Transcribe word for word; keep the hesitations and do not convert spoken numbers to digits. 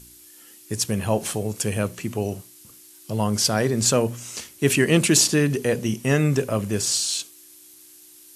it's been helpful to have people alongside. And so if you're interested, at the end of this